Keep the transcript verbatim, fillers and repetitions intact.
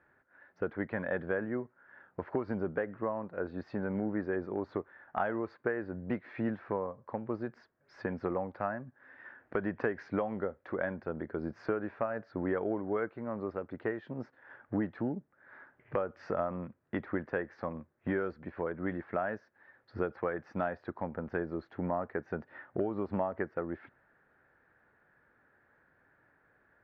so that we can add value. Of course, in the background, as you see in the movie, there is also aerospace, a big field for composites since a long time, but it takes longer to enter because it's certified, so we are all working on those applications, we too, but um, it will take some years before it really flies, so that's why it's nice to compensate those two markets, and all those markets are reflected